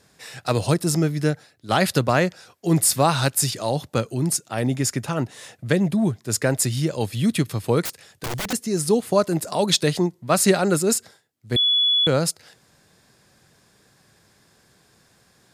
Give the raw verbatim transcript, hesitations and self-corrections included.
Aber heute sind wir wieder live dabei und zwar hat sich auch bei uns einiges getan. Wenn du das Ganze hier auf YouTube verfolgst, dann wird es dir sofort ins Auge stechen, was hier anders ist. Wenn du hörst,